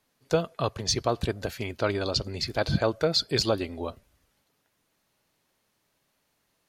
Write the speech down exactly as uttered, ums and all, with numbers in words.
Sens dubte, el principal tret definitori de les etnicitats celtes és la llengua.